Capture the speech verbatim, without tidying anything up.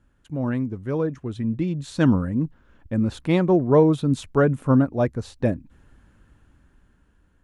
This morning the village was indeed simmering, and the scandal rose and spread from it like a stench.